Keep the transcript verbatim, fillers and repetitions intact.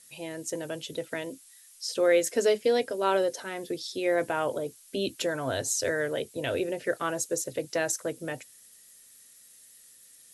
hands in a bunch of different stories because I feel like a lot of the times we hear about like beat journalists or like, you know, even if you're on a specific desk like Metro